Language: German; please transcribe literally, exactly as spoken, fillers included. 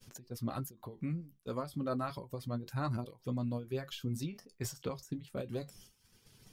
sich das mal anzugucken. Da weiß man danach auch, was man getan hat. Auch wenn man Neuwerk schon sieht, ist es doch ziemlich weit weg.